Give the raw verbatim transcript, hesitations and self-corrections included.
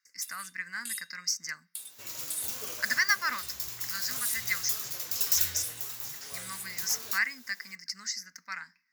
и встал с бревна, на котором сидел. «А давай наоборот», — предложил в ответ девушка. «В смысле?» Немного удивился парень, так и не дотянувшись до топора.